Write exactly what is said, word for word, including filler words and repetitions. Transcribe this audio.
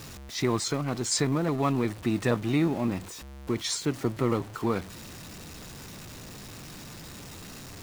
She also had a similar one with B W on it, which stood for Baroque work.